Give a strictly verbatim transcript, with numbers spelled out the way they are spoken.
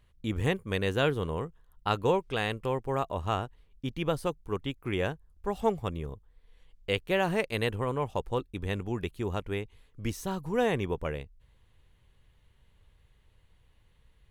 Event মেনেজাৰজনৰ আগৰ ক্লায়েণ্টৰ পৰা অহা ইতিবাচক প্ৰতিক্ৰিয়া প্ৰশংসনীয়। একেৰাহে এনেধৰণৰ সফল ইভেণ্টবোৰ দেখি অহাটোৱে বিশ্বাস ঘূৰাই আনিব পাৰে।